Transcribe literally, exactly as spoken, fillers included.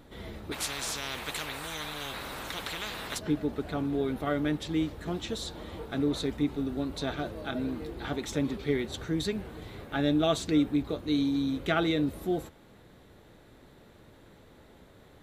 which is uh, becoming more and more popular as people become more environmentally conscious, and also people that want to ha um, have extended periods cruising. And then lastly, we've got the Galleon fourth